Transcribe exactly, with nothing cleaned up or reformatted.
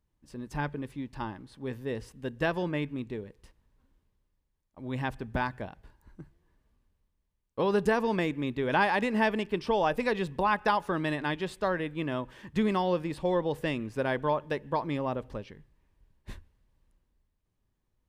and it's happened a few times with this, the devil made me do it. We have to back up. Oh, the devil made me do it. I, I didn't have any control. I think I just blacked out for a minute and I just started, you know, doing all of these horrible things that I brought that brought me a lot of pleasure.